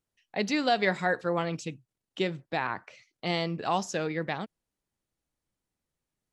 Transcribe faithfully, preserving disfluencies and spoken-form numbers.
I do love your heart for wanting to give back, and also your boundaries.